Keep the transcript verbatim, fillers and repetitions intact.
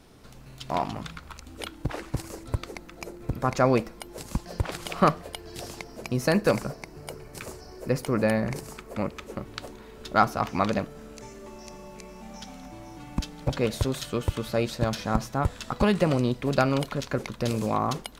Oh, mă. După aceea uit. Ha. Mi se întâmplă. Destul de mult. Lasă, acum vedem. Ok, sus, sus, sus, aici să iau și asta. Acolo e demonitul, dar nu cred că îl putem lua.